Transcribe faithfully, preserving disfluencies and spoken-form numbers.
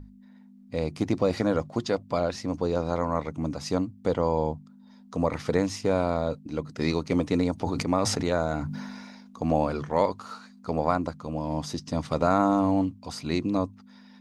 eh, qué tipo de género escuchas para ver si me podías dar una recomendación, pero como referencia, lo que te digo que me tiene ya un poco quemado sería como el rock, como bandas como System of a Down o Slipknot.